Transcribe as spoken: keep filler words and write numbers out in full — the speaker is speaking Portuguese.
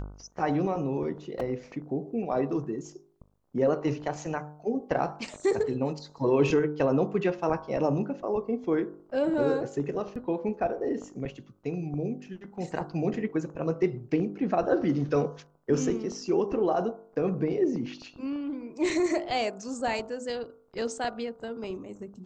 saiu na noite, é, ficou com um idol desse, e ela teve que assinar contrato pra ter non-disclosure, que ela não podia falar quem era, ela nunca falou quem foi. Uhum. Eu, eu sei que ela ficou com um cara desse, mas, tipo, tem um monte de contrato, um monte de coisa pra manter bem privada a vida. Então, eu hum. sei que esse outro lado também existe. Hum. É, dos idols eu, eu sabia também, mas aqui